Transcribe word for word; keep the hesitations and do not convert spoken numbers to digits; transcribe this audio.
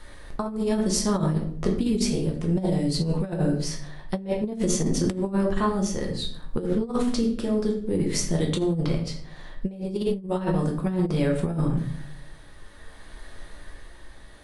On the other side, the beauty of the meadows and groves, and magnificence of the royal palaces, with lofty gilded roofs that adorned it, made it even rival the grandeur of Rome.